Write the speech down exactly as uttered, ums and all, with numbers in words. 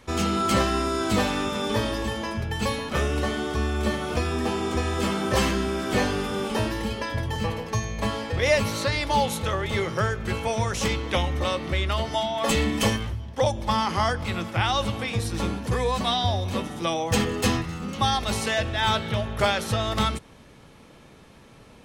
It's the same old story you heard before. She don't love me no more. Broke my heart in a thousand pieces and threw them on the floor. Mama said, now don't cry, son, I'm